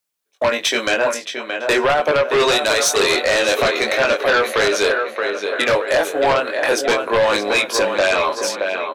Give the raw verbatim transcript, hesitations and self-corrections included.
twenty-two minutes. twenty-two minutes. They wrap it up really nicely, and if I can kind of paraphrase it, you know, F one has been growing leaps and bounds.